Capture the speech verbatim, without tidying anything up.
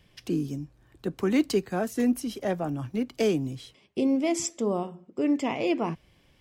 stiegen. Die Politiker sind sich aber noch nicht einig. Investor Günther Eber